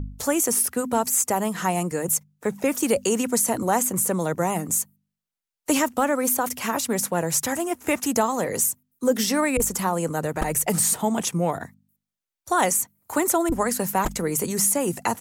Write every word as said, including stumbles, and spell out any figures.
Place a scoop-up stunning high-end goods for fifty to eighty percent less than similar brands. They have buttery soft cashmere sweaters starting at fifty dollars, luxurious Italian leather bags, and so much more. Plus, Quince only works with factories that use safe, ethical